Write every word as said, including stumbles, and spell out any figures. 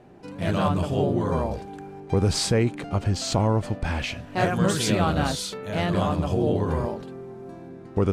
and on the whole world. For the sake of his sorrowful passion, have mercy on us and on the whole world.